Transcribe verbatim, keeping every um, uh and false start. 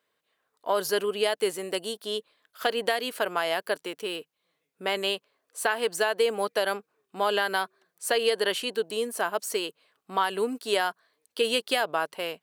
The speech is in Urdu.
اور ضروریات زندگی کی خریداری فرمایا کرتے تھے۔ میں نے صاحبزادے محترم مولانا سید رشید الدین صاحب سے معلوم کیا کہ یہ کیا بات ہے۔